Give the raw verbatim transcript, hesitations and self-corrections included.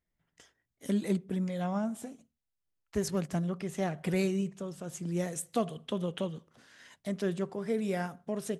El, el primer avance, te sueltan lo que sea, créditos, facilidades, todo, todo, todo. Entonces yo cogería por